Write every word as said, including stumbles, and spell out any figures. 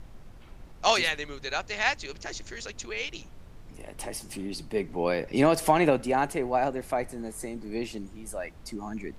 Oh yeah, they moved it up. They had to. Tyson Fury's like two eighty. Yeah, Tyson Fury's a big boy. You know what's funny though? Deontay Wilder fights in the same division. He's like two hundred.